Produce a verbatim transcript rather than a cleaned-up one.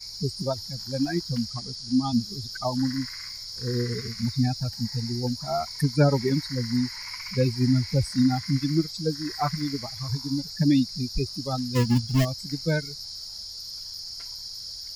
ፌስቲቫል ከብለናይ ቶም ካልኦት ድማ ዝቃወሙሉ ምክንያታት እንተልዎም ከዓ ክዛረቡ እዮም ስለዚ በዚ መንፈስ ኢና ክንጅምር ስለዚ ኣኽሊሉ ባዕኻ ክጅምር ከመይ ፌስቲቫል ምድላዋት ዝግበር